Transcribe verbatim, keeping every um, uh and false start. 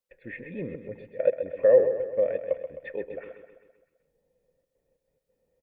Zwischen ihm und der alten Frau war einfach ein Totlachen.